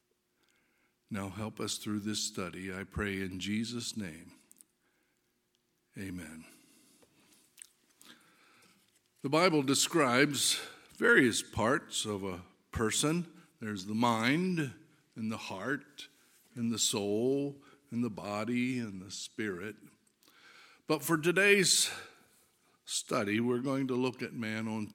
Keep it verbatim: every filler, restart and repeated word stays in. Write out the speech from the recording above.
Now help us through this study, I pray in Jesus' name. Amen. The Bible describes various parts of a person. There's the mind and the heart and the soul and the body and the spirit. But for today's study, we're going to look at man on